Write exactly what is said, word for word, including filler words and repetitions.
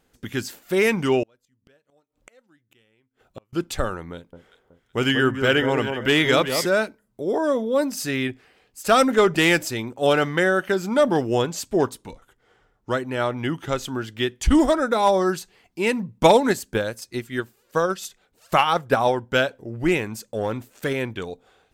because FanDuel lets you bet on every game of the tournament. Whether you're betting on a big upset or a one seed, it's time to go dancing on America's number one sportsbook. Right now, new customers get two hundred dollars in bonus bets if your first five dollar bet wins on FanDuel.